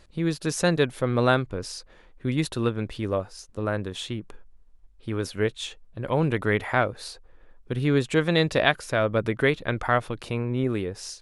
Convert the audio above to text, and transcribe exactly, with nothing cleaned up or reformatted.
He was descended from Melampus, who used to live in Pylos, the land of sheep. He was rich and owned a great house, but he was driven into exile by the great and powerful king Neleus.